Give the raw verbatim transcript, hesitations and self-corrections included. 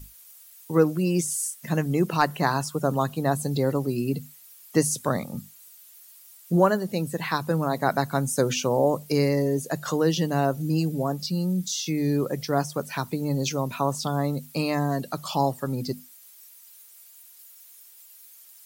release kind of new podcasts with Unlocking Us and Dare to Lead this spring. One of the things that happened when I got back on social is a collision of me wanting to address what's happening in Israel and Palestine and a call for me to